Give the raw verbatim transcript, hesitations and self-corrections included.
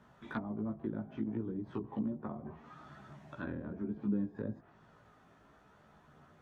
cabe aquele artigo de lei sob comentário. É, a jurisprudência